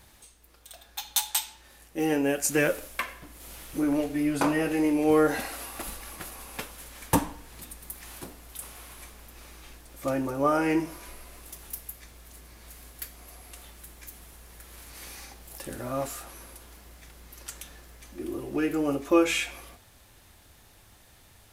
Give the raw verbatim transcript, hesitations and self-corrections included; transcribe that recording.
And that's that. We won't be using that anymore. Find my line. Tear it off. Get a little wiggle and a push.